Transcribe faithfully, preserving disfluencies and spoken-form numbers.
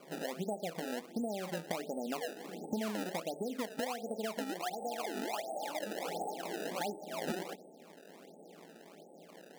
日高さんを好きな応援したいと思います。質問のある方、ぜひ手を挙げてください。はい。